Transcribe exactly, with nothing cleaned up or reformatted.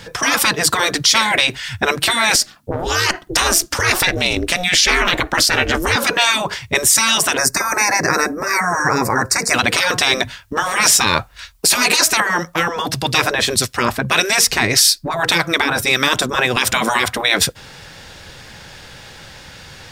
Profit is going to charity, and I'm curious, what does profit mean? Can you share like a percentage of revenue in sales that is donated? An admirer of articulate accounting, Marissa. So I guess there are, are multiple definitions of profit, but in this case, what we're talking about is the amount of money left over after we have